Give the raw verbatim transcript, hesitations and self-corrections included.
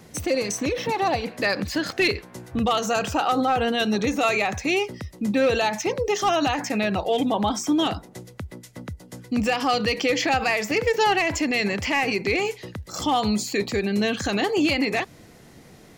Stresli şəraitlərin çıxdı. Bazar fəallarının rızayəti dövlətin dəxalətinin olmamasını. Cahada Keşavarzi Vizarətinin təyidi xam sütün nırxının yenidən